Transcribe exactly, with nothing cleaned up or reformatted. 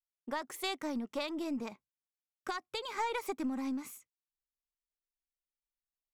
学生会の権限で勝手に入らせてもらいます。